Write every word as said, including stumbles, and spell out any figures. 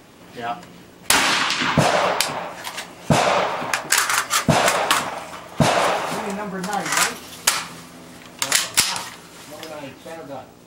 Yeah. Number nine, right? Yeah. Number nine, center gun.